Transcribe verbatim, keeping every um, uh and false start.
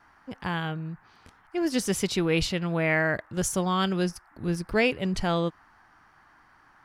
Um, it was just a situation where the salon was, was great until